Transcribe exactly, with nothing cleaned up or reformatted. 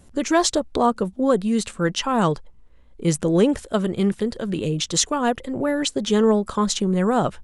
The dressed-up block of wood used for a child is the length of an infant of the age described and wears the general costume thereof.